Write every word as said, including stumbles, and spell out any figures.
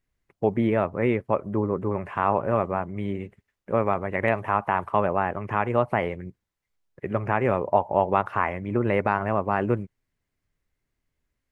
โฮบี้ก็แบบเอ้ยพอดูดูรองเท้าแล้วแบบว่ามีก็แบบว่าอยากได้รองเท้าตามเขาแบบว่ารองเท้าที่เขาใส่มันรองเท้าที่แบบออกออกวางขายมันมีรุ่นอะไรบ้างแล้วแบบว่ารุ่น